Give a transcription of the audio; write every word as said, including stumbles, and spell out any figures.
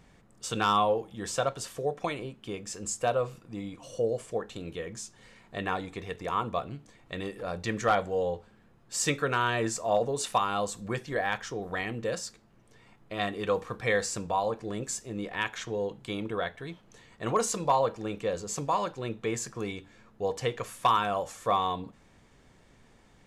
So now your setup is four point eight gigs instead of the whole fourteen gigs. And now you could hit the on button, and it, uh, DimDrive will synchronize all those files with your actual RAM disk, and it'll prepare symbolic links in the actual game directory. And what a symbolic link is, a symbolic link basically will take a file from